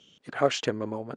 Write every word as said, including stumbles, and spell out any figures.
It hushed him a moment.